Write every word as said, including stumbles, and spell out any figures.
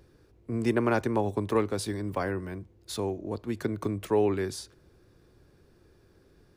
Hindi naman natin makokontrol kasi yung environment. So what we can control is